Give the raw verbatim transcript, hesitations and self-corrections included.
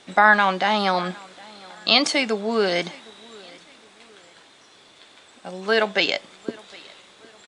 burn on down into the wood a little bit.